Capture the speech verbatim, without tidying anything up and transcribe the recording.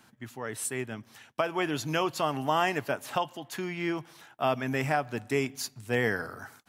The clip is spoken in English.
before I say them. By the way, there's notes online if that's helpful to you, um, and they have the dates there.